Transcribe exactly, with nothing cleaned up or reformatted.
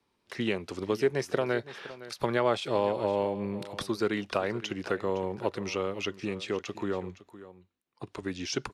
klientów. No bo z jednej strony wspomniałaś o, o obsłudze real-time, czyli tego, o tym, że, że klienci oczekują odpowiedzi szybko